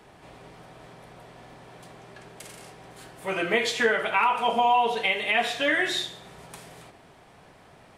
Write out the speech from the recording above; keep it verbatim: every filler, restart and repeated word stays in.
For the mixture of alcohols and esters,